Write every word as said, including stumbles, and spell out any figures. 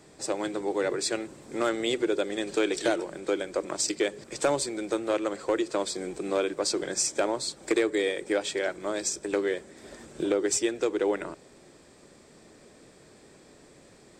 Se aumenta un poco la presión, no en mí, pero también en todo el equipo, claro, en todo el entorno. Así que estamos intentando dar lo mejor y estamos intentando dar el paso que necesitamos. Creo que, que va a llegar, ¿no? Es, es lo que, lo que siento, pero bueno.